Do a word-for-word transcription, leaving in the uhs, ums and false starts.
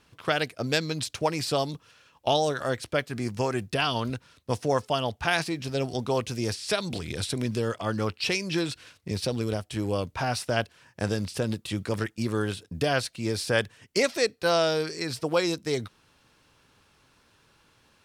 Democratic amendments, twenty-some, all are, are expected to be voted down before final passage, and then it will go to the Assembly. Assuming there are no changes, the Assembly would have to uh, pass that and then send it to Governor Evers' desk. He has said if it uh, is the way that they agree,